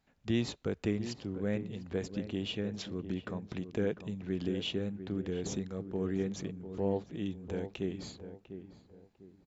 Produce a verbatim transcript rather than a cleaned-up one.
This pertains to when investigations will be completed in relation to the Singaporeans involved in the case.